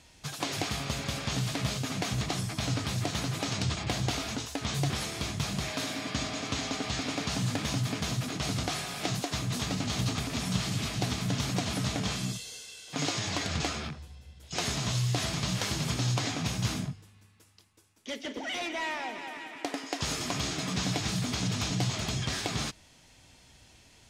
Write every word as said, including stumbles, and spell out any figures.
Get your play down!